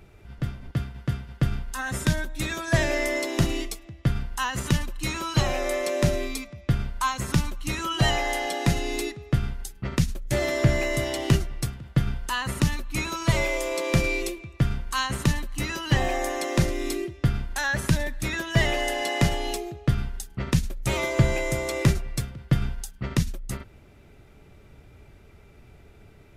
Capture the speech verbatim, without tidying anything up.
I circulate, I circulate, I circulate, hey. I circulate, I circulate, I circulate, hey.